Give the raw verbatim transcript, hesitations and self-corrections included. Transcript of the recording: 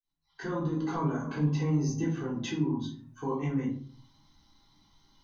Coded Color contains different tools for image